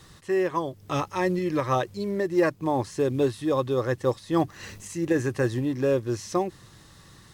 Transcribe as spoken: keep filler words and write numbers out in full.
Téhéran annulera immédiatement ces mesures de rétorsion si les États-Unis lèvent sanctions.